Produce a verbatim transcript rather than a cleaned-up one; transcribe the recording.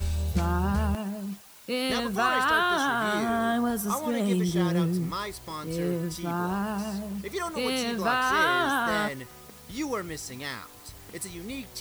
Now, before I start this review, I want to give a shout out to my sponsor, T-Blocks. If you don't know what T-Blocks is, then you are missing out. It's a unique